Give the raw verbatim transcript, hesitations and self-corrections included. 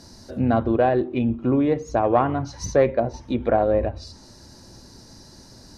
Natural incluye sabanas secas y praderas.